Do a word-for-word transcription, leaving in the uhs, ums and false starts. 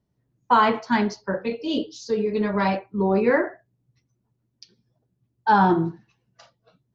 five times perfect each. So you're going to write lawyer, um,